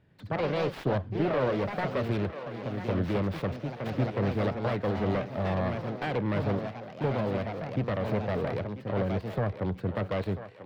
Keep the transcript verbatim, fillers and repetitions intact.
Pari reissua Viroon ja takaisin. Olin viemässä tyttöni siellä paikalliselle ää, äärimmäisen kovalle kitarasetälle ja olen nyt saattanut sen takaisin